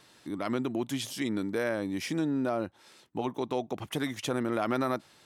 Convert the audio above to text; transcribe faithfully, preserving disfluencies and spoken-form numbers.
라면도 못 드실 수 있는데 이제 쉬는 날 먹을 것도 없고 밥 차리기 귀찮으면 라면 하나